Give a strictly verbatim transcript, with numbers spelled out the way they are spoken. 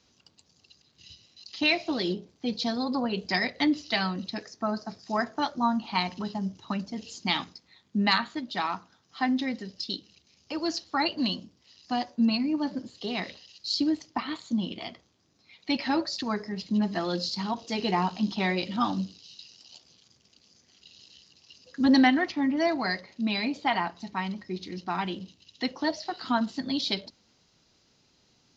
Carefully, they chiseled away dirt and stone to expose a four-foot-long head with a pointed snout, massive jaw, hundreds of teeth. It was frightening, but Mary wasn't scared. She was fascinated. They coaxed workers from the village to help dig it out and carry it home. When the men returned to their work, Mary set out to find the creature's body. The cliffs were constantly shifting